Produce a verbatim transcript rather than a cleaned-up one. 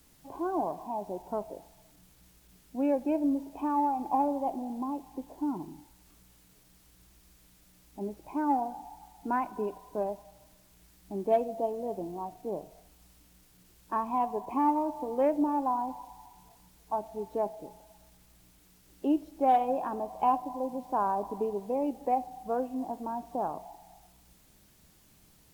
Power has a purpose. We are given this power in order that we might become. And this power might be expressed in day-to-day living like this. I have the power to live my life or to reject it. Each day I must actively decide to be the very best version of myself.